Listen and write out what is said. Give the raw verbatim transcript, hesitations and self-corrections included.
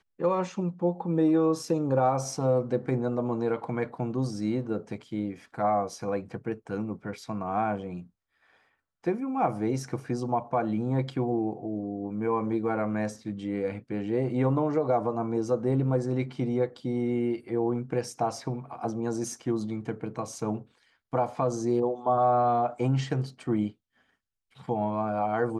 Eu acho um pouco meio sem graça, dependendo da maneira como é conduzida, ter que ficar, sei lá, interpretando o personagem. Teve uma vez que eu fiz uma palhinha que o, o meu amigo era mestre de R P G e eu não jogava na mesa dele, mas ele queria que eu emprestasse um- as minhas skills de interpretação para fazer uma Ancient Tree, tipo, uma árvore